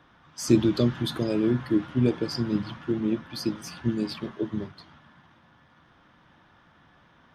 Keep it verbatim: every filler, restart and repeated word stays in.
C'est d'autant plus scandaleux que plus la personne est diplômée, plus cette discrimination augmente.